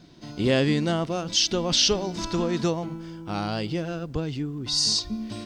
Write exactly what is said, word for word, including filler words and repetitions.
Я виноват, что вошел в твой дом, а я боюсь